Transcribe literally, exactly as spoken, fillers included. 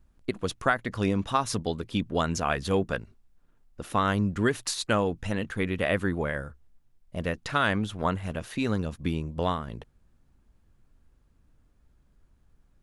It was practically impossible to keep one's eyes open. The fine drift snow penetrated everywhere, and at times one had a feeling of being blind.